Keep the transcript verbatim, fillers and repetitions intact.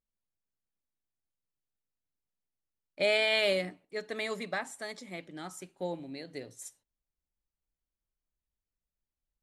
É, eu também ouvi bastante rap. Nossa, e como, meu Deus.